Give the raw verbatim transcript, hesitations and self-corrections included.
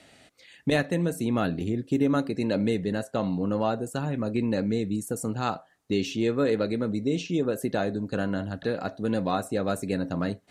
මේ ඇතෙන්ම සීමා ලිහිල් කිරීමක්. ඉතින් මේ වෙනස්කම් මොනවාද සහ මගින් මේ වීසා සඳහා දේශීයව ඒ වගේම විදේශීයව සිට අයදුම් කරන්නන්ට අත්වන වාසි අවාසි ගැන තමයි